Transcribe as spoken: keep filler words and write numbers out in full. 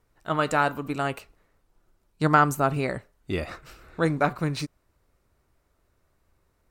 And my dad would be like, your mom's not here. Yeah. Ring back when she...